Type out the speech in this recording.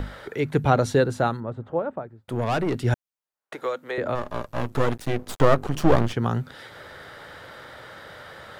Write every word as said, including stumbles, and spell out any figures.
ægtepar, der ser det sammen. Og så tror jeg faktisk, du har ret i, at de har det godt med at, at, at gøre det til et større kulturarrangement.